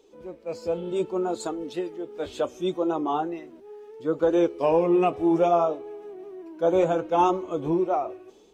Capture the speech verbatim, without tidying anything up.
जो तसल्ली को न समझे, जो तशफ़ी को न माने, जो करे कौल न पूरा, करे हर काम अधूरा।